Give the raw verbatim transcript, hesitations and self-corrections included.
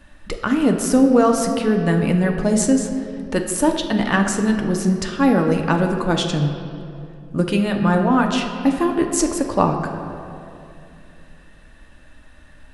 I had so well secured them in their places that such an accident was entirely out of the question. Looking at my watch, I found it six o'clock.